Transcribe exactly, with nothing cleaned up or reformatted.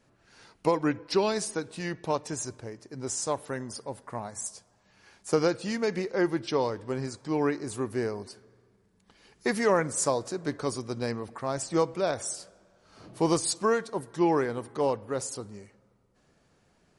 But rejoice that you participate in the sufferings of Christ, so that you may be overjoyed when his glory is revealed. If you are insulted because of the name of Christ, you are blessed, for the Spirit of glory and of God rests on you.